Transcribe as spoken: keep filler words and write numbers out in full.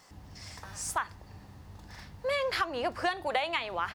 สัตว์แม่งทำนี้กับเพื่อนกูได้ไงวะ